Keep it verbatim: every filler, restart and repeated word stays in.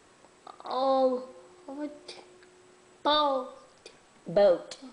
Oh, what? Boat. Boat.